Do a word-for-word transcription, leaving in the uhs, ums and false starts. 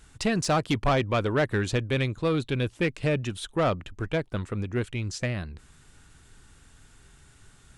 Tents occupied by the wreckers had been enclosed in a thick hedge of scrub to protect them from the drifting sand.